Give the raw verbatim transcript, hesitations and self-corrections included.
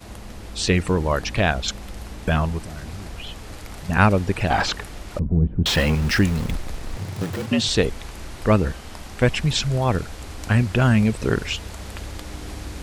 save for a large cask, bound with iron hoops. And out of the cask, a voice was saying entreatingly, "For goodness sake, brother, fetch me some water. I am dying of thirst."